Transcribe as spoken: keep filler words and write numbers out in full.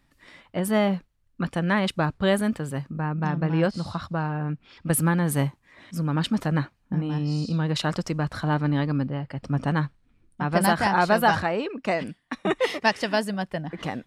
איזה מתנה יש בפרזנט הזה, בלהיות נוכח בזמן הזה. זו ממש מתנה. אני, אם רגע שאלת אותי בהתחלה, ואני רגע מדייקת, מתנה. אהבה זה החיים? כן. והקשבה זה מתנה. כן.